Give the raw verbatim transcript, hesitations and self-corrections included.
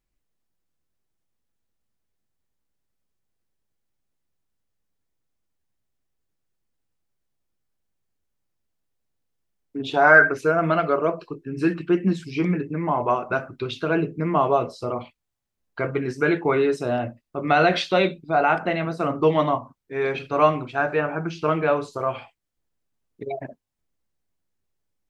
مش عارف، بس انا لما انا جربت كنت نزلت فيتنس وجيم الاتنين مع بعض، لا كنت بشتغل الاتنين مع بعض الصراحه. كانت بالنسبه لي كويسه يعني. طب مالكش طيب في العاب تانية مثلا دومنه، إيه، شطرنج، مش عارف ايه، انا بحب الشطرنج قوي الصراحه.